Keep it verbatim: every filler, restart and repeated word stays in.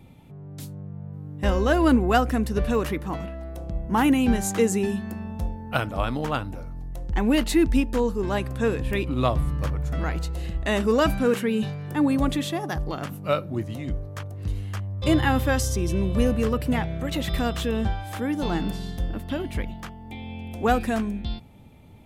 Hello and welcome to the Poetry Pod. My name is Izzy. And I'm Orlando. And we're two people who like poetry. Love poetry. Right. Uh, who love poetry, and we want to share that love. Uh, with you. In our first season, we'll be looking at British culture through the lens of poetry. Welcome